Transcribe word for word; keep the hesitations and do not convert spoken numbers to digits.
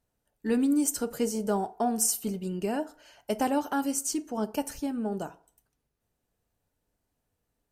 Le ministre-président Hans Filbinger est alors investi pour un quatrième mandat.